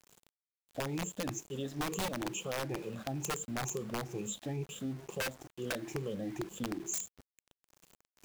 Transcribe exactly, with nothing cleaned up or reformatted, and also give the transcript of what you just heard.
For instance, it is mostly unnatural that enhances muscle growth and strength through paused electromagnetic fields.